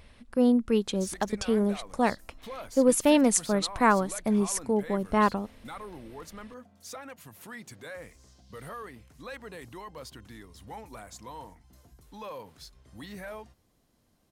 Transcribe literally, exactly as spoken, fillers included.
green breeches of a tailor's clerk, who was famous for his prowess in these schoolboy battles. Not a rewards member? Sign up for free today. But hurry, Labor Day doorbuster deals won't last long. Lowe's, we help,